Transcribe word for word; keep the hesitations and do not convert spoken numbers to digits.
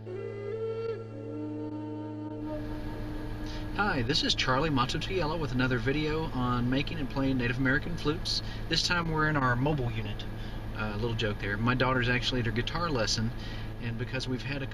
Hi, this is Charlie Matutiello with another video on making and playing Native American flutes. This time we're in our mobile unit. A uh, little joke there. My daughter's actually at her guitar lesson, and because we've had a